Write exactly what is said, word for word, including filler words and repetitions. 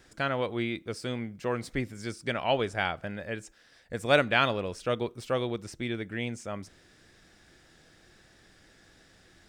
It's kind of what we assume Jordan Spieth is just going to always have, and it's it's let him down a little. Struggle struggle with the speed of the greens some.